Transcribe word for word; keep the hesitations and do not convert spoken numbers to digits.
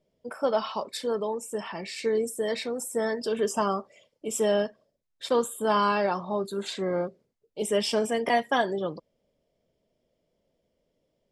客的好吃的东西还是一些生鲜，就是像一些寿司啊，然后就是一些生鲜盖饭那种东